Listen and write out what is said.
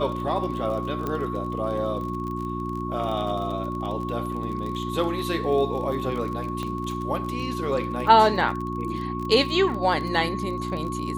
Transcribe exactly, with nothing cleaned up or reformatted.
Oh, Problem Child. I've never heard of that, but I um uh I'll definitely make sure. So when you say old, are you talking about like nineteen twenties or like nineteen? Oh no. If you want nineteen twenties,